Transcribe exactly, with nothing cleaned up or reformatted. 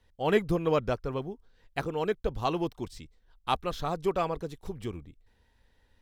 অনেক ধন্যবাদ ডাক্তারবাবু, এখন অনেকটা ভালো বোধ করছি। আপনার সাহায্যটা আমার কাছে খুব জরুরি।